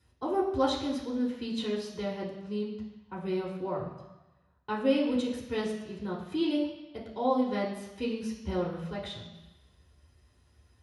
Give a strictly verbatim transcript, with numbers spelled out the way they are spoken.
Over Plushkin's wooden features there had gleamed a ray of warmth, a ray which expressed, if not feeling, at all events, feeling's pale reflection.